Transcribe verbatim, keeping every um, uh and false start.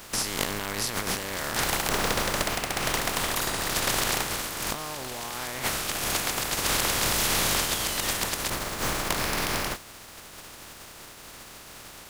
See, and now he's over there. Oh, why?